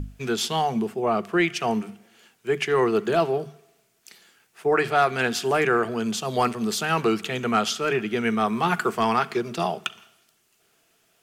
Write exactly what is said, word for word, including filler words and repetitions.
this song before I preach on victory over the devil. forty-five minutes later, when someone from the sound booth came to my study to give me my microphone, I couldn't talk.